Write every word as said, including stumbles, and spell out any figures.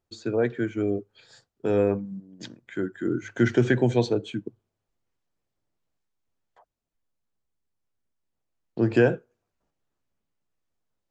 c'est vrai que je, euh, que, que, que je te fais confiance là-dessus, quoi. Ok?